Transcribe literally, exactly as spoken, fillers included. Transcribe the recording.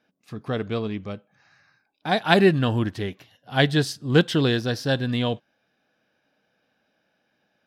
for credibility, but I, I didn't know who to take. I just literally, as I said in the open,